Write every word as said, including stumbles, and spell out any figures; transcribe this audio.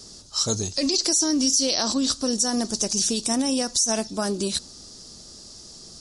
خدي ډېر کسان دي چې هغه خپل ځان نه په تکلیفي کنه یا په سړک باندې